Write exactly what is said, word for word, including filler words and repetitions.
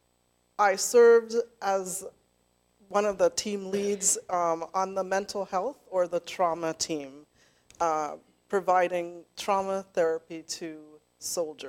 I served as one of the team leads um, on the mental health or the trauma team, uh, providing trauma therapy to soldiers.